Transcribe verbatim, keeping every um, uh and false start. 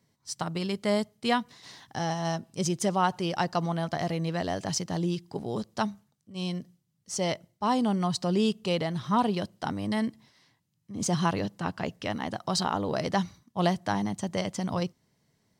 stabiliteettia ja sitten se vaatii aika monelta eri niveleltä sitä liikkuvuutta, niin se painonnostoliikkeiden harjoittaminen, niin se harjoittaa kaikkia näitä osa-alueita olettaen, että sä teet sen oikein.